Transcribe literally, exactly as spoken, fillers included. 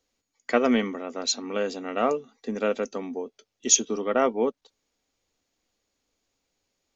Cada membre de l'Assemblea General tindrà dret a un vot i s'atorgarà vot